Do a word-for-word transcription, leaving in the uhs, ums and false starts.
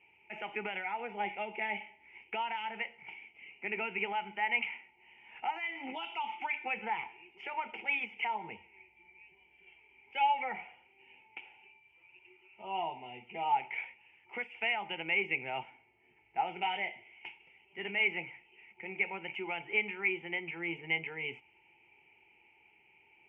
myself feel better. I was like, okay, got out of it. Gonna go to the eleventh inning. And then what the frick was that? Someone please tell me. It's over. Oh my God. Chris Fail did amazing though. That was about it. Did amazing. Couldn't get more than two runs. Injuries and injuries and injuries.